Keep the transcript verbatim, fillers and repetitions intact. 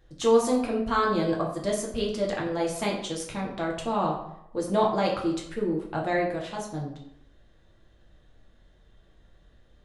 The chosen companion of the dissipated and licentious Count d'Artois was not likely to prove a very good husband.